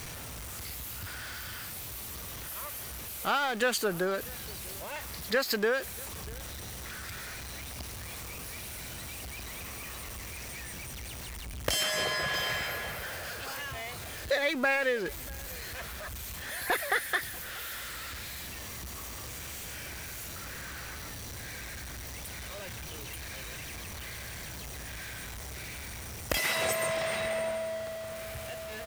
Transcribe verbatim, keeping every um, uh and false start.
Ah, just to do it. What? Just to do it. It ain't bad, is it?